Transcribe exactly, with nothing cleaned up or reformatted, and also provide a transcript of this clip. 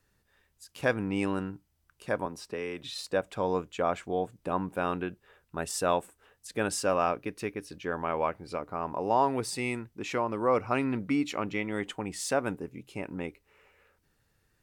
It's Kevin Nealon, Kev on stage, Steph Tolov, Josh Wolf, Dumbfounded, myself. It's going to sell out. Get tickets at jeremiah watkins dot com, along with seeing the show on the road, Huntington Beach on January twenty-seventh if you can't make